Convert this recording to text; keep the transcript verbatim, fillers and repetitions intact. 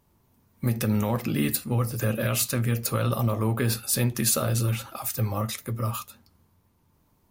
Mit dem Nord-Lead wurde der erste virtuell analoge Synthesizer auf den Markt gebracht.